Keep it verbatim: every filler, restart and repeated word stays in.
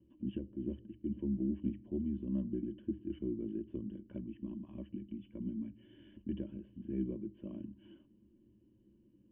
Und ich habe gesagt, ich bin vom Beruf nicht Promi, sondern belletristischer Übersetzer und der kann mich mal am Arsch lecken. Ich kann mir mein Mittagessen selber bezahlen.